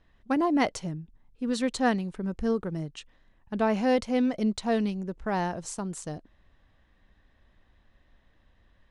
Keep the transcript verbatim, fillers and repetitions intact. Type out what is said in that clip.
When I met him, he was returning from a pilgrimage, and I heard him intoning the prayer of sunset.